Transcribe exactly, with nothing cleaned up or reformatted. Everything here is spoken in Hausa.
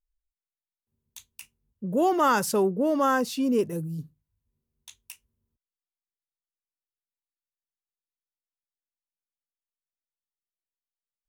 Goma sau goma shi ne ɗari.